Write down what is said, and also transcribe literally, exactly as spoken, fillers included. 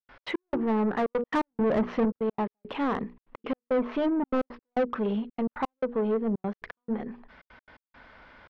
Two of them I will tell you as simply as I can, because they seem the most likely and probably the most common.